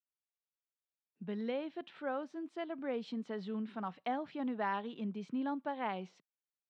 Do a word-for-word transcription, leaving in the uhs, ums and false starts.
Beleef het Frozen Celebration seizoen vanaf elf januari in Disneyland Parijs.